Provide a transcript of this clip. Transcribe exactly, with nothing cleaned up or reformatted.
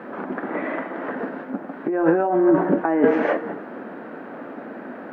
Wir hören als